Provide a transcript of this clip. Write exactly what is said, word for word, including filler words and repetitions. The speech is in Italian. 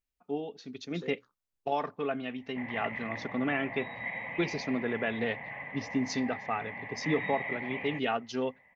o Sì. semplicemente porto la mia vita in viaggio, no? Secondo me anche queste sono delle belle distinzioni da fare, perché se io porto la mia vita in viaggio